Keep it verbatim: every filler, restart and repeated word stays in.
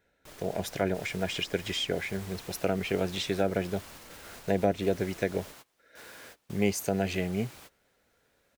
tą Australią osiemnaście czterdzieści osiem, więc postaramy się Was dzisiaj zabrać do najbardziej jadowitego miejsca na Ziemi.